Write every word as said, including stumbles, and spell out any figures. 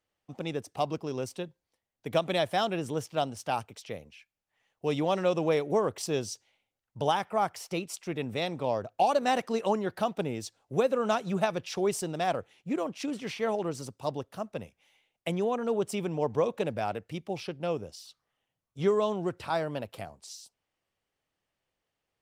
company that's publicly listed? The company I founded is listed on the stock exchange. Well, you want to know the way it works is BlackRock, State Street, and Vanguard automatically own your companies, whether or not you have a choice in the matter. You don't choose your shareholders as a public company. And you want to know what's even more broken about it? People should know this. Your own retirement accounts.